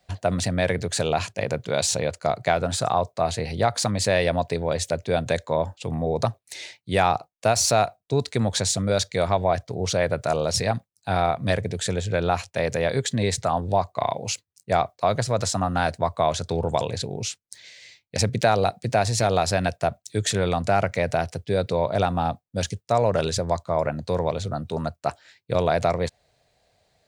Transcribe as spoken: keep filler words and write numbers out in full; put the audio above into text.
tämmöisiä merkityksen lähteitä työssä, jotka käytännössä auttaa siihen jaksamiseen ja motivoi sitä työntekoa sun muuta. Ja tässä tutkimuksessa myöskin on havaittu useita tällaisia ää, merkityksellisyyden lähteitä ja yksi niistä on vakaus. Ja oikeastaan voitaisiin sanoa näin, että vakaus ja turvallisuus. Ja se pitää, pitää sisällään sen, että yksilölle on tärkeää, että työ tuo elämään myöskin taloudellisen vakauden ja turvallisuuden tunnetta, jolla ei tarvitse